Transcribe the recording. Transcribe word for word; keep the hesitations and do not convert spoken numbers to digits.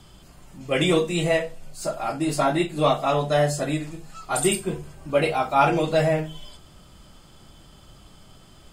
बड़ी होती है, शारीरिक जो आकार होता है शरीर अधिक बड़े आकार में होता है।